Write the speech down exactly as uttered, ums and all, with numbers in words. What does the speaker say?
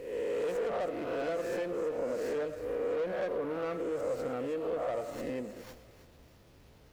Este particular centro comercial cuenta con un amplio estacionamiento para sus miembros.